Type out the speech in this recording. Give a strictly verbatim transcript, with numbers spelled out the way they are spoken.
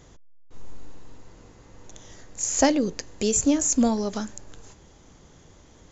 салют песни асмолова